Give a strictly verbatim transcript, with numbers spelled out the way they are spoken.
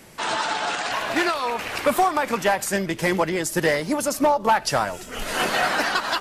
You know, before Michael Jackson became what he is today, he was a small black child.